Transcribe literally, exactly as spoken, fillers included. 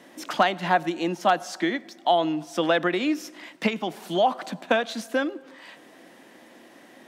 claimed to have the inside scoop on celebrities. People flock to purchase them.